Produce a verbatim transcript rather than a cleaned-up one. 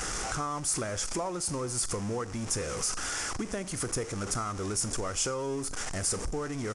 com slash flawless noises for more details. We thank you for taking the time to listen to our shows and supporting your